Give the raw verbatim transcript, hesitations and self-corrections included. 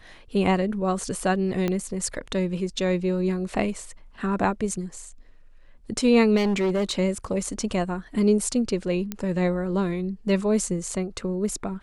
he added, whilst a sudden earnestness crept over his jovial young face. "How about business?" The two young men drew their chairs closer together, and instinctively, though they were alone, their voices sank to a whisper.